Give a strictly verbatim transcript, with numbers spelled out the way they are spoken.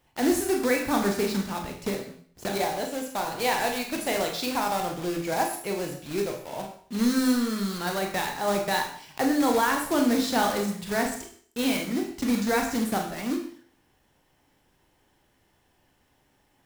And this is a great conversation topic, too. So. Yeah, this is fun. Yeah, and you could say, like, she had on a blue dress. It was beautiful. Mmm, I like that. I like that. And then the last one, Michelle, is dressed in, to be dressed in something.